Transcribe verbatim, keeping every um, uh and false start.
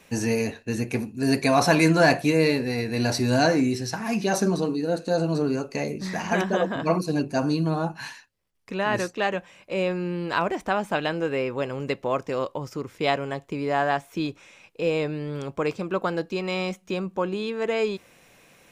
Desde, desde que, desde que vas saliendo de aquí de, de, de la ciudad y dices, ay, ya se nos olvidó esto, ya se nos olvidó que hay. Ah, ahorita lo compramos en el camino, ¿ah? Claro, Es, claro. Em, ahora estabas hablando de, bueno, un deporte o, o surfear, una actividad así. Em, por ejemplo, cuando tienes tiempo libre